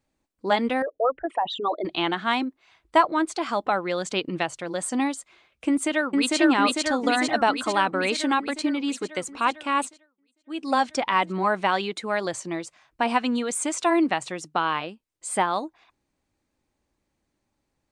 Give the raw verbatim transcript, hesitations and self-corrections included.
lender, or professional in Anaheim that wants to help our real estate investor listeners, consider, consider reaching out reach, to learn reach, about reach, collaboration reach, opportunities reach, with this reach, podcast. We'd love to add more value to our listeners by having you assist our investors buy, sell,